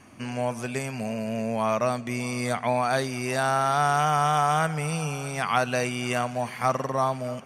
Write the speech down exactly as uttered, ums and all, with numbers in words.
مظلم وربيع أيامي علي محرم